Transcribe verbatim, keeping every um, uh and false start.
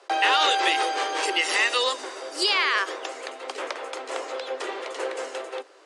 Allenby, can you handle him? Yeah.